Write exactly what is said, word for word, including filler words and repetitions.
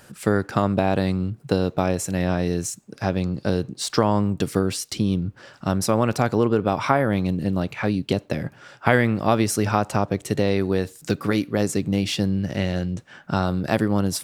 for combating the bias in A I is having a strong, diverse team. Um, so I want to talk a little bit about hiring and, and like how you get there. Hiring, obviously hot topic today with the Great Resignation, and um, everyone is